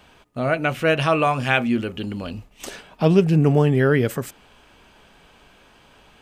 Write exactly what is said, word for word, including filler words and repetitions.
All right. Now, Fred, how long have you lived in Des Moines? I've lived in Des Moines area for